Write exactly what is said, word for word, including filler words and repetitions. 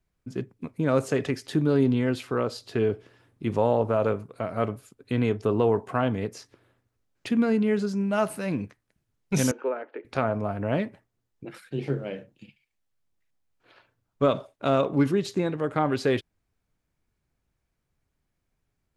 It, you know, let's say it takes two million years for us to evolve out of uh, out of any of the lower primates. Two million years is nothing in a galactic timeline, right? You're right. Well, uh, we've reached the end of our conversation.